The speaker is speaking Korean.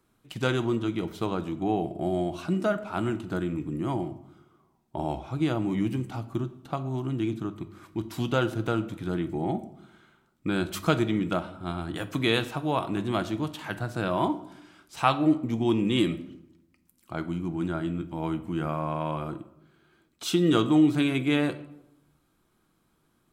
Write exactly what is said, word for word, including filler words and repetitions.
기다려본 적이 없어가지고 어, 한 달 반을 기다리는군요. 어, 하기야 뭐 요즘 다 그렇다고는 얘기 들었던 뭐 두 달, 세 달도 기다리고. 네, 축하드립니다. 아, 예쁘게 사고 내지 마시고 잘 타세요. 사공육오 님, 아이고 이거 뭐냐, 어이구야, 친여동생에게